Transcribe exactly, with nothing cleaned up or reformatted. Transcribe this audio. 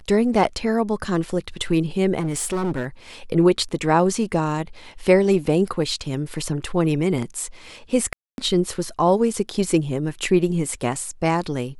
during that terrible conflict between him and his slumber, in which the drowsy god fairly vanquished him for some twenty minutes, his conscience was always accusing him of treating his guests badly.